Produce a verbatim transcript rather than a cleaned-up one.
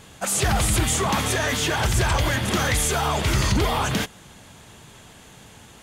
Just to try to take us how we play so run.